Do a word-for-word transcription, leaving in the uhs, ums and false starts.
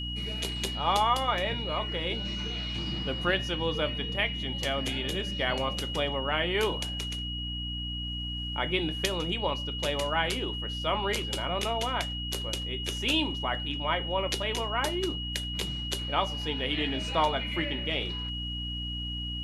Oh, and okay. The principles of detection tell me that this guy wants to play with Ryu. I get the feeling he wants to play with Ryu for some reason. I don't know why, but it seems like he might want to play with Ryu. It also seems that he didn't install that freaking game.